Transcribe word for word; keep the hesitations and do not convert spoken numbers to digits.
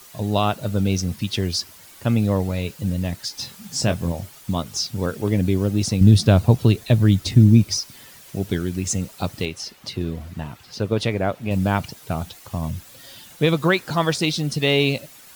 a lot of amazing features coming your way in the next several months. We're, we're going to be releasing new stuff. Hopefully every two weeks, we'll be releasing updates to Mappd. So go check it out. Again, mappd dot com. We have a great conversation today